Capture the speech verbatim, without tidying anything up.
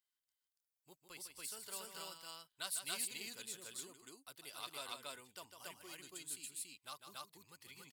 ముప్పై సంవత్సరాల తర్వాత నా స్నేహితుడిని కలిసినప్పుడు అతని ఆకారం మారిపోయిందో చూసి నాకు నాకు దిమ్మ తిరిగింది.